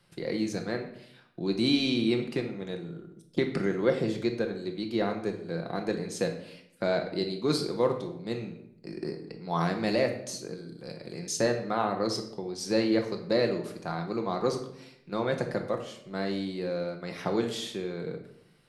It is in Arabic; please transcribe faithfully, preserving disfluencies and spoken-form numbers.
في اي زمان. ودي يمكن من الكبر الوحش جدا اللي بيجي عند ال... عند الانسان. فيعني جزء برضو من معاملات ال- الانسان مع الرزق، وازاي ياخد باله في تعامله مع الرزق، ان هو ما يتكبرش، ما ي... ما يحاولش